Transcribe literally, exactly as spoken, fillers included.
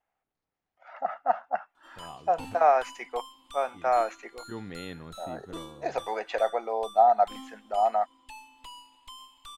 Fantastico, fantastico. Più o meno, sì, ah, però... Io sapevo che c'era quello Dana, Vincent Dana.